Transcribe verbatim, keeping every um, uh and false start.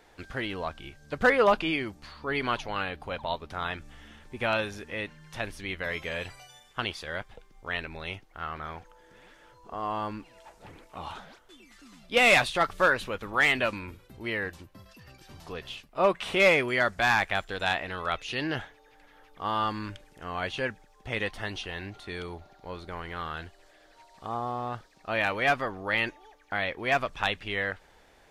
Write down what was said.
and Pretty Lucky. The Pretty Lucky you pretty much want to equip all the time, because it tends to be very good. Honey Syrup, randomly, I don't know. Um, oh. Yay, I struck first with random, weird glitch. Okay, we are back after that interruption. Um, oh, I should have paid attention to what was going on. Uh, oh yeah, we have a ran- Alright, we have a pipe here.